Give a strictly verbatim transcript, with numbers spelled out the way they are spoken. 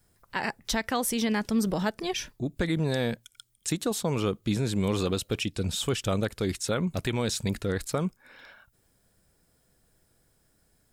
A čakal si, že na tom zbohatneš? Úprimne cítil som, že biznis mi môže zabezpečiť ten svoj štandard, ktorý chcem a tie moje sny, ktoré chcem.